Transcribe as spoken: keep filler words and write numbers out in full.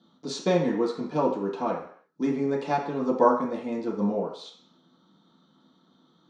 The Spaniard was compelled to retire, leaving the captain of the bark in the hands of the Moors.